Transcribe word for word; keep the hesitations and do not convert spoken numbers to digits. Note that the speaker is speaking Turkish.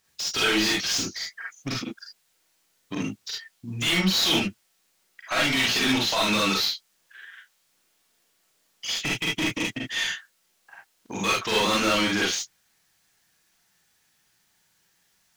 Tutturabilecek misin? Dim sum hangi ülkenin mutfağındandır? Uzak doğudan devam ederiz.